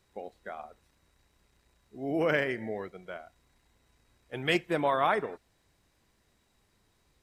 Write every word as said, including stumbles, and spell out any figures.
false gods. Way more than that. And make them our idols.